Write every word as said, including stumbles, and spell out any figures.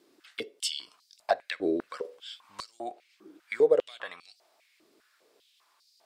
itti adda ba'uu baru. Baruu yoo barbaadan immoo